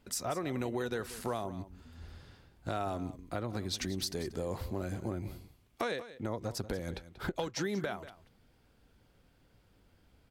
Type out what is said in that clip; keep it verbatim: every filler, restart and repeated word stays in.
It's, I don't even know where they're from. Um, I don't think it's Dream State though. When I when I, oh yeah, no, that's a band. Oh, Dreambound.